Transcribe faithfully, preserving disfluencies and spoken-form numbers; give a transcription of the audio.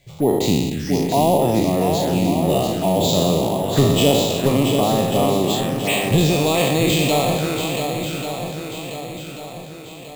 fourteen. All of the artists you love also for just twenty-five dollars. Visit live nation dot com.